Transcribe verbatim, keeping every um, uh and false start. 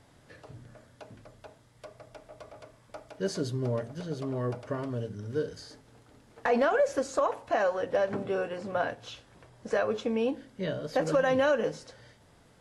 This is more, this is more prominent than this. I noticed the soft palette doesn't do it as much. Is that what you mean? Yeah, that's, that's what, I, what I noticed.